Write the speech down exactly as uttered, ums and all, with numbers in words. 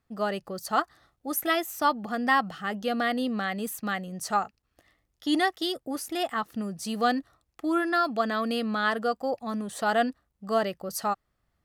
गरेको छ, उसलाई सबभन्दा भाग्यमानी मानिस मानिन्छ किनकि उसले आफ्नो जीवन पूर्ण बनाउने मार्गको अनुसरण गरेको छ।